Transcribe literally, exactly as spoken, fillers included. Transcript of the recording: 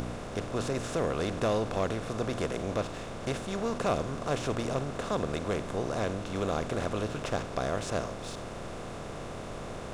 It was a thoroughly dull party from the beginning, but if you will come, I shall be uncommonly grateful, and you and I can have a little chat by ourselves.